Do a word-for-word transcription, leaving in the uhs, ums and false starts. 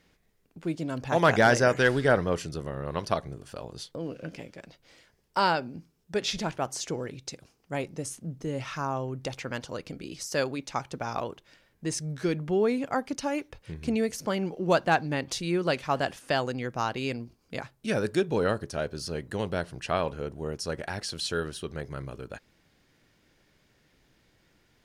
we can unpack. All my guys later. Out there, we got emotions of our own. I'm talking to the fellas. Oh, okay, good. Um, but she talked about story too, right? This the how detrimental it can be. So we talked about this good boy archetype. Mm-hmm. Can you explain what that meant to you? Like how that fell in your body and yeah. Yeah, the good boy archetype is like going back from childhood where it's like acts of service would make my mother that.